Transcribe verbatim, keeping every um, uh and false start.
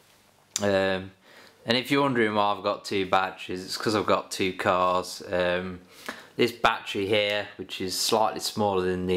Um, and if you're wondering why I've got two batteries, it's because I've got two cars. Um, this battery here, which is slightly smaller than the